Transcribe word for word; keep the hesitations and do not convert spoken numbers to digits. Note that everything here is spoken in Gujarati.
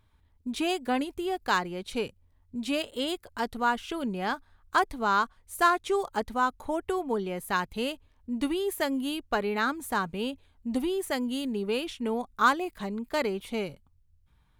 જે ગણિતીય કાર્ય છે, જે એક અથવા શૂન્ય અથવા સાચું અથવા ખોટું મૂલ્ય સાથે દ્વિસંગી પરિણામ સામે દ્વિસંગી નિવેશનું આલેખન કરે છે.